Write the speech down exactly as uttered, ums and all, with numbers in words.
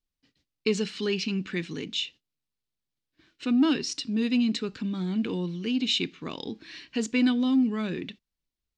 is a fleeting privilege. For most, moving into a command or leadership role has been a long road.